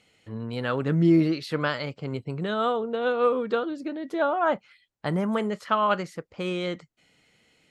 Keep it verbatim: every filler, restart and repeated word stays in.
And, you know, the music's dramatic and you think, "No, no, Donna's gonna die." And then when the TARDIS appeared